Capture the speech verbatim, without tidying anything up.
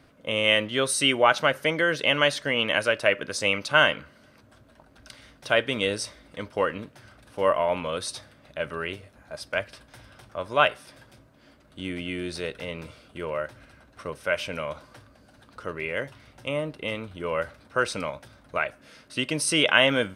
And you'll see, watch my fingers and my screen as I type at the same time. Typing is important for almost every aspect of life. You use it in your professional career and in your personal life. So you can see I am a